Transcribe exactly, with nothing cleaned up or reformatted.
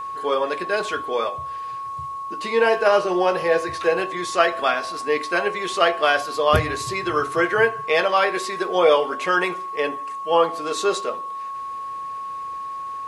coil and the condenser coil. The T U nine thousand one has extended view sight glasses, and the extended view sight glasses allow you to see the refrigerant and allow you to see the oil returning and flowing through the system.